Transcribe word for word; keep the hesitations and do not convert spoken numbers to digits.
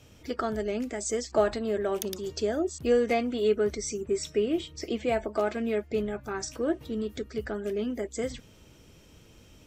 Click on the link that says gotten your login details. You'll then be able to see this page. So if you have forgotten your PIN or passcode, you need to click on the link that says